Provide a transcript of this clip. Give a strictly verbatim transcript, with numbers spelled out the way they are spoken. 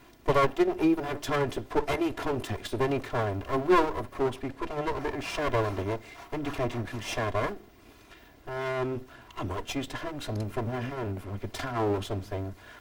that I didn't even have time to put any context of any kind. I will, of course, be putting a little bit of shadow under here, indicating some shadow. Um, I might choose to hang something from her hand, like a towel or something,